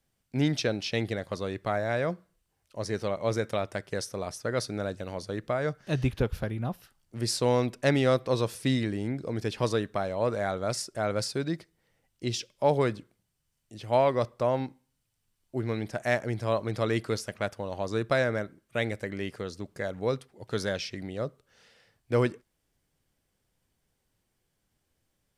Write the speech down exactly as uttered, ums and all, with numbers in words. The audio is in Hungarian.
nincsen senkinek hazai pályája, azért, azért találták ki ezt a Las Vegas, hogy ne legyen hazai pálya. Eddig tök fair enough. Viszont emiatt az a feeling, amit egy hazai pálya ad, elvesz, elvesződik, és ahogy így hallgattam, úgymond, mintha, mintha, mintha a Lakersnek lett volna a hazai pálya, mert rengeteg Lakers dukker volt a közelség miatt, de hogy